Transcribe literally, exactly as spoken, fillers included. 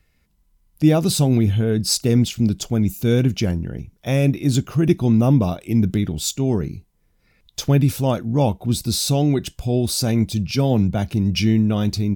The other song we heard stems from the twenty-third of January and is a critical number in the Beatles' story. twenty Flight Rock was the song which Paul sang to John back in June nineteen